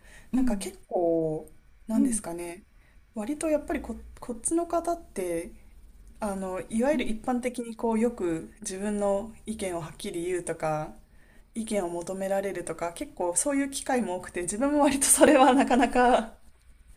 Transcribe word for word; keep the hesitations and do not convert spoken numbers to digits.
なんかうん。結構、なんでうん。すかね、割とやっぱりこ、こっちの方って、あの、いわゆる一般的にこう、よく自分の意見をはっきり言うとか、意見を求められるとか、結構そういう機会も多くて、自分も割とそれはなかなか